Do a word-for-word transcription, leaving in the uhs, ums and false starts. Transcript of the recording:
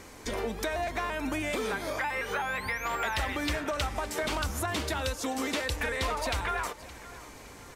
Ustedes caen bien. La calle sabe que no la están viviendo la parte más ancha de su vida estrecha.